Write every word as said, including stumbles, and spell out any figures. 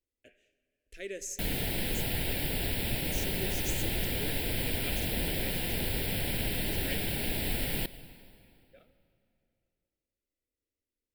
Titus is so sick and tired of the gospel of right? Yeah?